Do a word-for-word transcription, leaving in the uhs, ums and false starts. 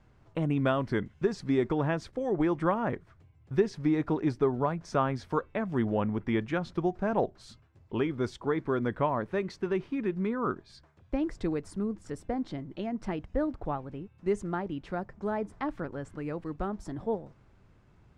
Any mountain. This vehicle has four-wheel drive. This vehicle is the right size for everyone with the adjustable pedals. Leave the scraper in the car thanks to the heated mirrors. Thanks to its smooth suspension and tight build quality, this mighty truck glides effortlessly over bumps and holes.